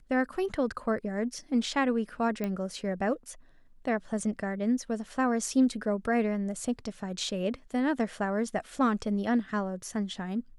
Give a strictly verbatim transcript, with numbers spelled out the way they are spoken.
There are quaint old courtyards and shadowy quadrangles hereabouts. There are pleasant gardens where the flowers seem to grow brighter in the sanctified shade than other flowers that flaunt in the unhallowed sunshine.